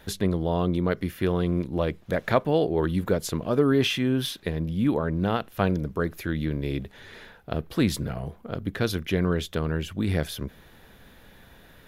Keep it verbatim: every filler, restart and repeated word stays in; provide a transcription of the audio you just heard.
listening along, you might be feeling like that couple, or you've got some other issues and you are not finding the breakthrough you need. Uh, please know, uh, because of generous donors, we have some